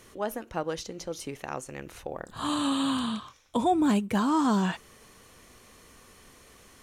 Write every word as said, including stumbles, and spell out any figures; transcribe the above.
wasn't published until two thousand four. Oh my God.